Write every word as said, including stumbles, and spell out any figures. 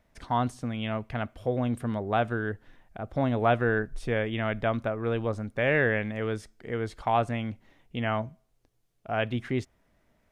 constantly, you know, kind of pulling from a lever, uh, pulling a lever to, you know, a dump that really wasn't there. And it was, it was causing, you know, a decrease